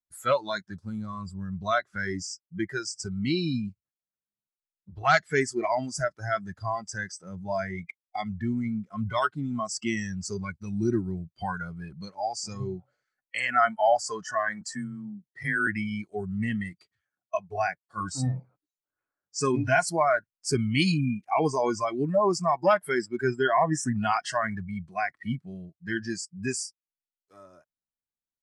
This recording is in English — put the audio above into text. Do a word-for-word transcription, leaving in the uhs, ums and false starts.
felt like the Klingons were in blackface, because to me, blackface would almost have to have the context of like, I'm doing, I'm darkening my skin, so like the literal part of it, but also, and I'm also trying to parody or mimic a black person. Mm. So mm. that's why, to me, I was always like, well, no, it's not blackface, because they're obviously not trying to be black people. They're just this uh,